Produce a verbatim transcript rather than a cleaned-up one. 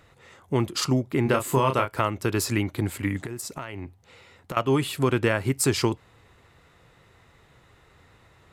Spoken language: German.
und schlug in der Vorderkante des linken Flügels ein. Dadurch wurde der Hitzeschutz